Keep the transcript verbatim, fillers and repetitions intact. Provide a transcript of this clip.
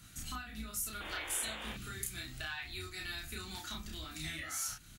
It's part of your sort of like self-improvement that you're going to feel more comfortable on camera. Yes.